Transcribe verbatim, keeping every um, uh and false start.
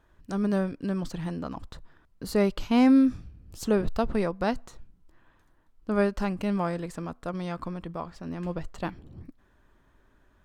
Nej, men nu, nu måste det hända något. Så jag gick hem, slutade på jobbet. Då var ju, tanken var ju liksom att ja, men jag kommer tillbaka sen, jag mår bättre.